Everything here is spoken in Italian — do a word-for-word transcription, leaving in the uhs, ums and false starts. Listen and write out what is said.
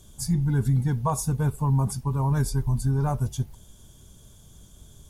flessibile finché basse performance potevano essere considerate accettabili.